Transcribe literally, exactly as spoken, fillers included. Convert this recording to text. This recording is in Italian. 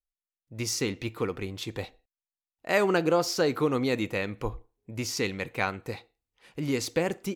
disse il piccolo principe. È una grossa economia di tempo, disse il mercante. Gli esperti